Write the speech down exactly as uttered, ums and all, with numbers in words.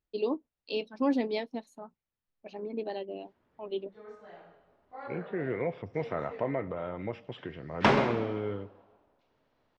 vélo. Et franchement, j'aime bien faire ça. J'aime bien les balades euh, en vélo. Ok, non, franchement, ça a l'air pas mal. Bah, moi, je pense que j'aimerais bien, euh,